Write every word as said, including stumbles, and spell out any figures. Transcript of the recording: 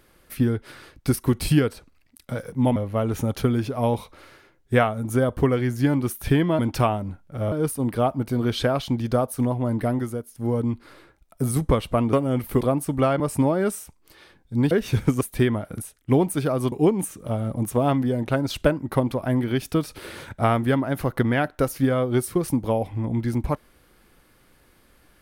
viel diskutiert, äh, weil es natürlich auch ja, ein sehr polarisierendes Thema momentan äh, ist und gerade mit den Recherchen, die dazu nochmal in Gang gesetzt wurden, super spannend, sondern für dran zu bleiben, was Neues, nicht welches das Thema ist. Lohnt sich also uns, äh, und zwar haben wir ein kleines Spendenkonto eingerichtet. Äh, wir haben einfach gemerkt, dass wir Ressourcen brauchen, um diesen Podcast